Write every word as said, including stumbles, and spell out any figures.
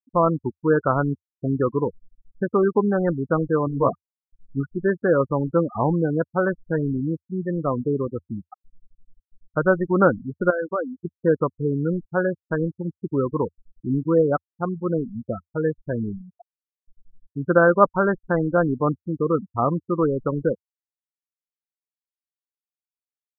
서한 북부에 가한 공격으로 최소 일곱 명의 무장대원과 육십일 세 여성 등 아홉 명의 팔레스타인인이 숨진 가운데 이루어졌습니다. 가자지구는 이스라엘과 이집트에 접해 있는 팔레스타인 통치구역으로 인구의 약 삼분의 이가 팔레스타인입니다. 이스라엘과 팔레스타인 간 이번 충돌은 다음 주로 예정돼